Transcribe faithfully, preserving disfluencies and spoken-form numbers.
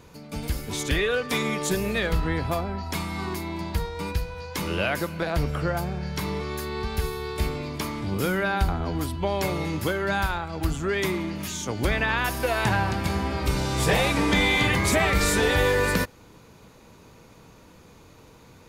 It still beats in every heart like a battle cry. Where I was born, where I was raised, so when I die, take me to Texas.